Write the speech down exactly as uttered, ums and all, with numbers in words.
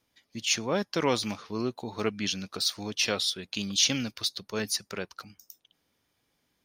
Відчуваєте розмах великого грабіжника свого часу, який нічим не поступається предкам?